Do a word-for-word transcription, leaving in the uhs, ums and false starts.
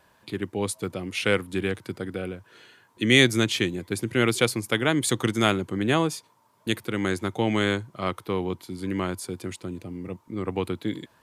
репосты, там, шер в директ и так далее, имеют значение. То есть, например, вот сейчас в Инстаграме все кардинально поменялось. Некоторые мои знакомые, кто вот занимается тем, что они там ну, работают